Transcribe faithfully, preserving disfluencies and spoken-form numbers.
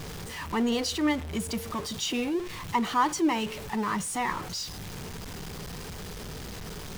when the instrument is difficult to tune and hard to make a nice sound.